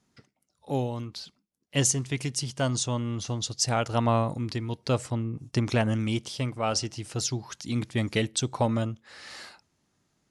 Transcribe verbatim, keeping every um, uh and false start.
Und es entwickelt sich dann so ein, so ein Sozialdrama um die Mutter von dem kleinen Mädchen quasi, die versucht, irgendwie an Geld zu kommen